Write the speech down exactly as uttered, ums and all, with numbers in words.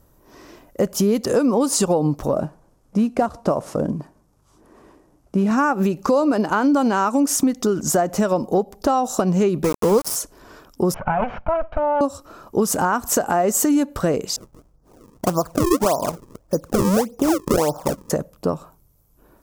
Et geht um uns Rumpre, die Kartoffeln. Die haben wie kaum ein anderes Nahrungsmittel seit ihrem Abtauchen hier bei uns aus Eiskultur, aus Arze Eisen geprägt. Aber klar, es gibt nicht Rezepte.